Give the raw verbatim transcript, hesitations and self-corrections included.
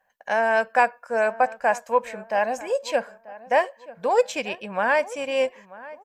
э, как э, подкаст, в общем-то, о различиях, да, дочери и матери,